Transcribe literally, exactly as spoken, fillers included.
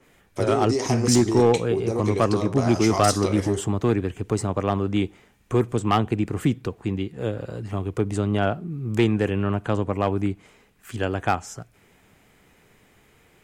uh, al pubblico, e, e quando parlo di pubblico io parlo di consumatori, perché poi stiamo parlando di purpose ma anche di profitto, quindi uh, diciamo che poi bisogna vendere, non a caso parlavo di fila alla cassa.